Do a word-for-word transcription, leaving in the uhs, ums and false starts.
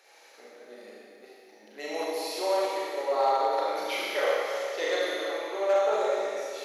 le emozioni che provavo quando giocavo, cioè capito? Una cosa che